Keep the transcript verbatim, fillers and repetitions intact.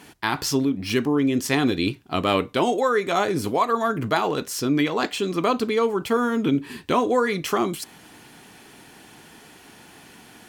absolute gibbering insanity about, don't worry guys, watermarked ballots and the election's about to be overturned, and don't worry, Trump's...